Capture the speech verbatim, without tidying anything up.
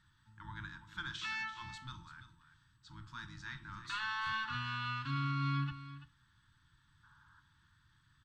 and we're going to finish on this middle A. So we play these eight notes.